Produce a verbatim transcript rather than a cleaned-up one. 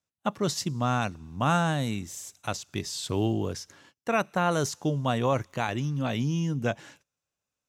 aproximar mais as pessoas, tratá-las com maior carinho ainda,